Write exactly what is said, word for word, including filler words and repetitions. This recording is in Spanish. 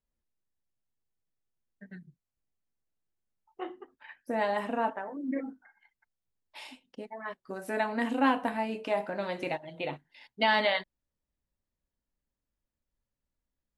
O sea, las ratas, uy, no, qué asco, serán unas ratas ahí, qué asco, no, mentira, mentira. No, no,